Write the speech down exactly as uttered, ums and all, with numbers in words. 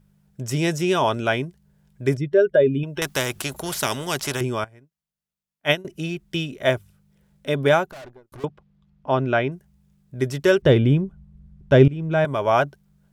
जीअं-जीअं online, digital तइलीम ते तहक़ीक़ूं साम्हूं अची रहियूं आहिनि, एन ई टी एफ ऐं ॿिया कारगर ग्रुप ऑनलाइन, डिजिटल तइलीम, तइलीम लाइ मवाद